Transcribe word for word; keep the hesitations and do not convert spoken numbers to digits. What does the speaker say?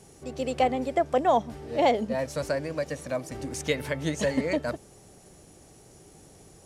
Di kiri kanan kita penuh, ya, kan? Dan suasana macam seram sejuk sikit bagi saya. Tapi